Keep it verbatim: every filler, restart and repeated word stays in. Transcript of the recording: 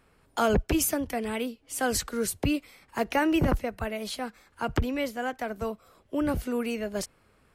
El pi centenari se'ls cruspí a canvi de fer aparèixer a primers de la tardor una florida de